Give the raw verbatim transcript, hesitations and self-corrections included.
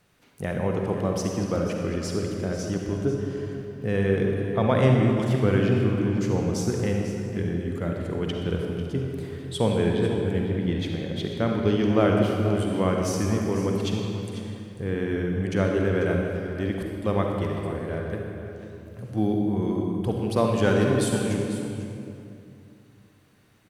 Yani orada toplam sekiz baraj projesi var, iki tanesi yapıldı. Ee, ama en büyük iki barajın durdurulmuş olması, en e, yukarıdaki Ovacık tarafındaki son derece önemli bir gelişme gerçekten. Bu da yıllardır Muzur Vadisi'ni korumak için e, mücadele verenleri kutlamak gerekiyor herhalde. Bu e, toplumsal mücadelenin bir sonucu.